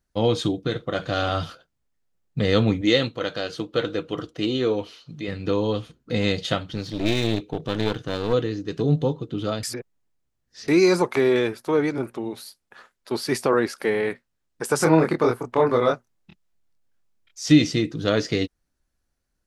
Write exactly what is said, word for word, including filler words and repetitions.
Oh, súper, por acá me veo muy bien, por acá súper deportivo, viendo eh, Champions League, Copa Libertadores, de todo un poco, tú sabes. Sí, sí, es lo que estuve viendo en tus, tus stories, que estás en un equipo de fútbol, ¿verdad? Sí, sí, tú sabes que